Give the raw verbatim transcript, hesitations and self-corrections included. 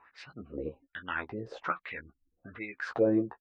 Suddenly an idea struck him, and he exclaimed,